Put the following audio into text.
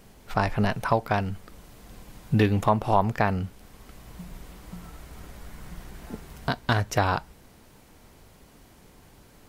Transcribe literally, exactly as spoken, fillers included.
ฝ่ายขนาดเท่ากันดึงพร้อมๆกันอาจจะ